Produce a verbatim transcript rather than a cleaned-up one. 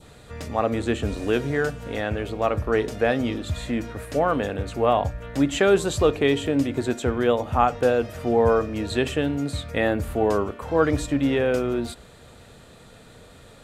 A lot of musicians live here, and there's a lot of great venues to perform in as well. We chose this location because it's a real hotbed for musicians and for recording studios.